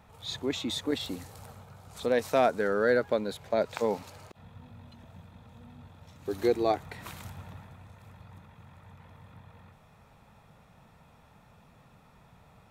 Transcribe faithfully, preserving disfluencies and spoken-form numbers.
Squishy, squishy. That's what I thought. They were right up on this plateau. For good luck.